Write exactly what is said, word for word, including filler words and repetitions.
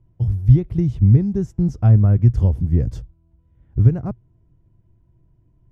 auch wirklich mindestens einmal getroffen wird. Wenn ab